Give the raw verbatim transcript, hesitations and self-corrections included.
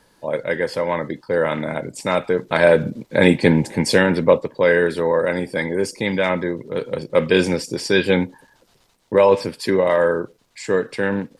Well, I, I guess I want to be clear on that. It's not that I had any con- concerns about the players or anything. This came down to a, a business decision relative to our short-term